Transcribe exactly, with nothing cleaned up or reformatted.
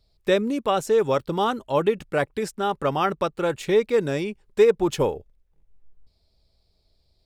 તેમની પાસે વર્તમાન ઓડિટ પ્રેક્ટિસના પ્રમાણપત્ર છે કે નહીં તે પૂછો.